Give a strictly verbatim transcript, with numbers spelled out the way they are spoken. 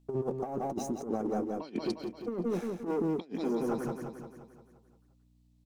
アーティストがやっていて、その作品